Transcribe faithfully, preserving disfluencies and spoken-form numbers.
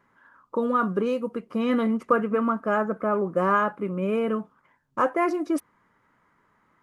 Com um abrigo pequeno, a gente pode ver uma casa para alugar primeiro, até a gente